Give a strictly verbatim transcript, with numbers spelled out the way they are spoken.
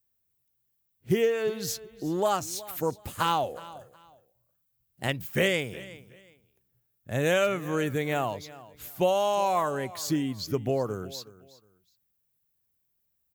His lust for power and fame and everything else far exceeds the borders